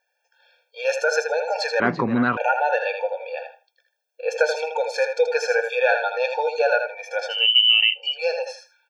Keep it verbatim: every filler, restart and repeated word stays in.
y estas se pueden considerar como una rama de la economía. Esta es un concepto que se refiere al manejo y a la administración de bienes,